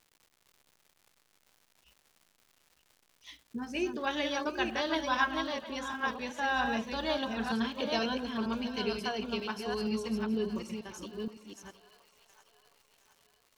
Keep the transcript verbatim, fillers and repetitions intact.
No, sí, tú vas leyendo carteles, vas a leer pieza a pieza la historia y los personajes que te hablan de forma misteriosa de qué pasó en ese mundo y por qué está así.